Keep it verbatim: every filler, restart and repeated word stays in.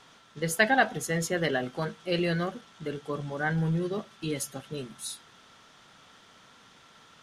Destaca la presencia del halcón Eleonor, del cormorán moñudo y estorninos.